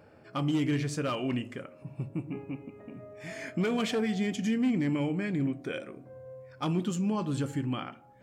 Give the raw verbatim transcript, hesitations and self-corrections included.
A minha igreja será única. Não acharei diante de mim nem Maomé nem Lutero. Há muitos modos de afirmar.